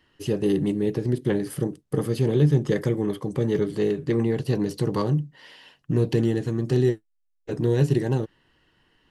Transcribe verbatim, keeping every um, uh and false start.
decía de mis metas y mis planes fron- profesionales, sentía que algunos compañeros de, de universidad me estorbaban, no tenían esa mentalidad, no voy a decir ganador,